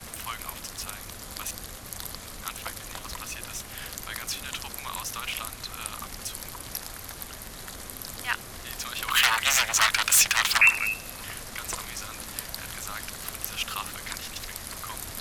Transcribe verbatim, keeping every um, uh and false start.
Folgen aufzuzeigen, was Anfang des Jahres passiert ist, weil ganz viele Truppen aus Deutschland äh, abgezogen wurden. Ja. Wie zum Beispiel auch Lisa gesagt hat, das Zitat von Google. Ganz amüsant. Er hat gesagt, von dieser Strafe kann ich nicht mehr bekommen.